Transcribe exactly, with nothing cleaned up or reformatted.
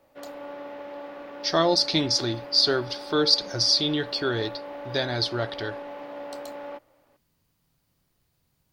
Charles Kingsley served first as senior curate, then as rector.